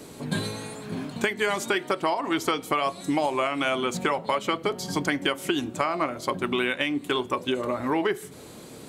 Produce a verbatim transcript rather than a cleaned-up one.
Tänkte göra en steak tartare istället för att mala den eller skrapa köttet. Så tänkte jag fintärna det så att det blir enkelt att göra en råbiff.